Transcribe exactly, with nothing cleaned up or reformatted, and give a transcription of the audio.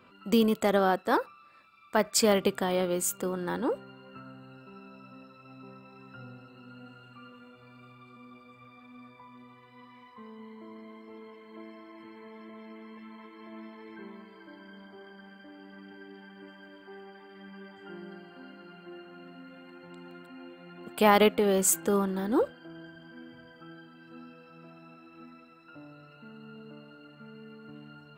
దీని తర్వాత పచ్చి అరటికాయ వేస్తూ ఉన్నాను. క్యారెట్ వేస్తూ ఉన్నాను.